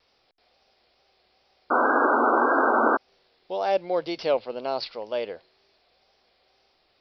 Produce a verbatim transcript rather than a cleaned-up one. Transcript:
We'll add more detail for the nostril later.